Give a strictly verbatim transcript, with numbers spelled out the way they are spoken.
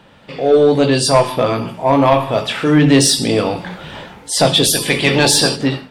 all that is offered on offer through this meal, such as the forgiveness of the